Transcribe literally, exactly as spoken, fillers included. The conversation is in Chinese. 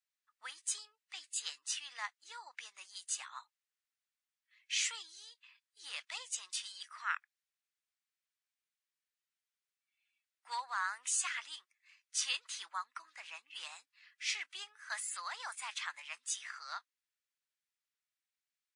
围巾被剪去了右边的一角，睡衣也被剪去一块儿。国王下令，全体王宫的人员、士兵和所有在场的人集合。